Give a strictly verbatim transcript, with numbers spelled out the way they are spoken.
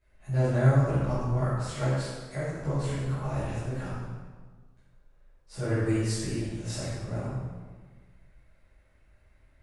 and as an arrow that upon the mark strikes ere the bowstring quiet hath become, so did we speed into the second realm.